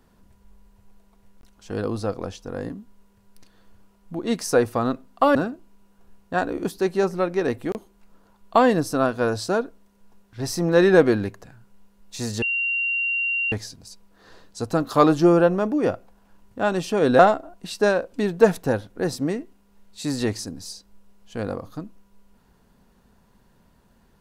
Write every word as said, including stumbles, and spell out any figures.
Şöyle uzaklaştırayım. Bu ilk sayfanın aynı, yani üstteki yazılar gerek yok. Aynısını arkadaşlar resimleriyle birlikte çizeceksiniz. Zaten kalıcı öğrenme bu ya. Yani şöyle işte bir defter resmi çizeceksiniz. Şöyle bakın.